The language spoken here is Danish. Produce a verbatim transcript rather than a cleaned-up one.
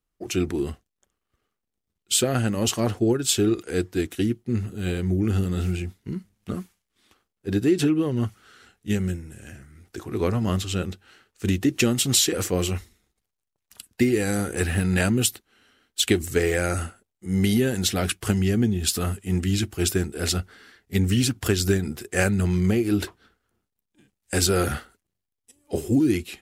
tilbud, så er han også ret hurtigt til at uh, gribe den uh, mulighederne, som siger, hm, nå, er det det, I tilbyder mig? Jamen, uh, det kunne da godt være meget interessant. Fordi det, Johnson ser for sig, det er, at han nærmest skal være mere en slags premierminister end vicepræsident. Altså, en vicepræsident er normalt, altså overhovedet ikke